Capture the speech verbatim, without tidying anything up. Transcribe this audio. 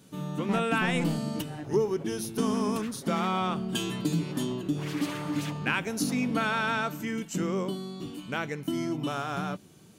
from the light of a distant star. And I can see my future, and I can feel my